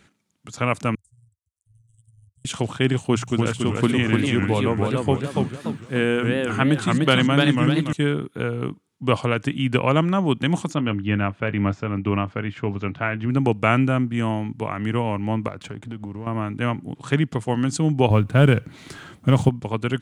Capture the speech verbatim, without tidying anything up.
مثلا رفتم خب خیلی خوش گذشت و کلی انرژی بالا بالا. خب همه چیز برای من این بود که به حالت ایدئالم نبود. نمیخواستم بیام یه نفری مثلا دو نفری شو بزنم، ترجیح میدم با بندم بیام، با امیر و آرمان بچه‌ای که تو گروه هم خیلی پرفورمنسمون باحال‌تره. ولی خب به خاطر